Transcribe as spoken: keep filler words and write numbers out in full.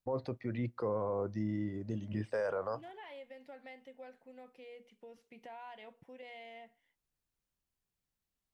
molto più ricco di- dell'Inghilterra, no? Non hai eventualmente qualcuno che ti può ospitare oppure...